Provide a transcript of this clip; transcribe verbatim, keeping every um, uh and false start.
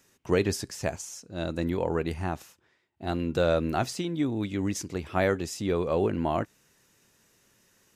greater success uh, than you already have. And um, I've seen you, you recently hired a C O O in March.